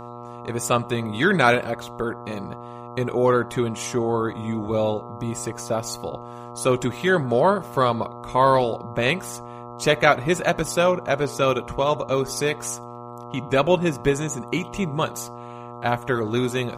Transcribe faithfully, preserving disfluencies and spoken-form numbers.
if it's something you're not an expert in, in order to ensure you will be successful. So to hear more from Carl Banks, check out his episode, episode twelve oh six. He doubled his business in eighteen months after losing